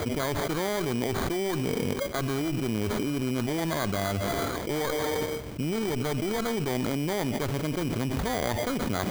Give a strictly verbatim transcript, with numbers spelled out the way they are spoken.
till Australien och såg aborigines, urinvånarna där. Och nedvärderade ju dem enormt därför att de inte de pratar snabbt.